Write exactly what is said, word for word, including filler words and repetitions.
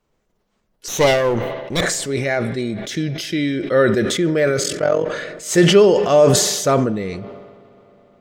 So next we have the two two or the two mana spell, Sigil of Summoning.